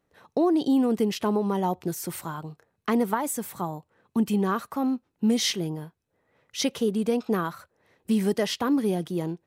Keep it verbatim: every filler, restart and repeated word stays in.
ohne ihn und den Stamm um Erlaubnis zu fragen. Eine weiße Frau und die Nachkommen Mischlinge. Shekedi denkt nach. Wie wird der Stamm reagieren?